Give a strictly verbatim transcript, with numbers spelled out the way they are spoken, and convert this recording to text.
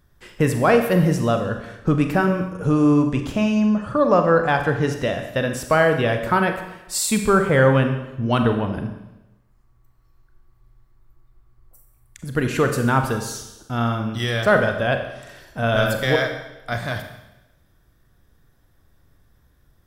His wife and his lover, who become who became her lover after his death, that inspired the iconic superheroine Wonder Woman. It's a pretty short synopsis. Um, yeah. Sorry about that. Uh, That's okay. Wh- I have.